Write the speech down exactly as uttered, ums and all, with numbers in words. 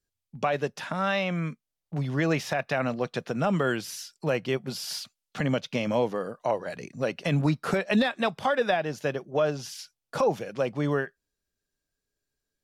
by the time we really sat down and looked at the numbers, like it was pretty much game over already. Like, and we could, and now, now part of that is that it was COVID. Like we were,